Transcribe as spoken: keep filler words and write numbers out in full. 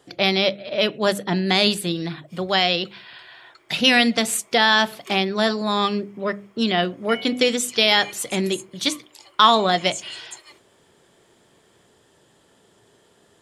And it, it was amazing the way hearing the stuff and let alone work, you know, working through the steps and the, just all of it.